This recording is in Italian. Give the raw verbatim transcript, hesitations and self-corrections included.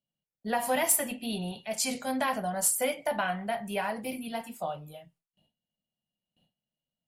La foresta di pini è circondata da una stretta banda di alberi di latifoglie.